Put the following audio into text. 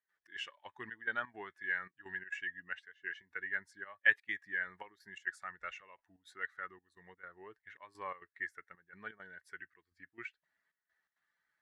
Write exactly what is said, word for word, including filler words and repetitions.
és akkor még ugye nem volt ilyen jó minőségű mesterséges intelligencia, egy-két ilyen valószínűségszámítás alapú szövegfeldolgozó modell volt, és azzal készítettem egy ilyen nagyon-nagyon egyszerű prototípust,